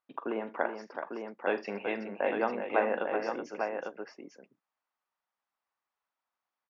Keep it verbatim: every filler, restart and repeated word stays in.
equally impressed, equally impressed, voting him their young player of the season.